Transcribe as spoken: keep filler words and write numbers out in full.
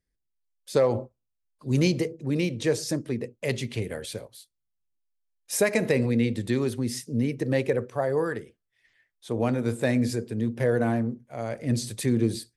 So we need to, we need just simply to educate ourselves. Second thing we need to do is we need to make it a priority. So one of the things that the New Paradigm uh, Institute is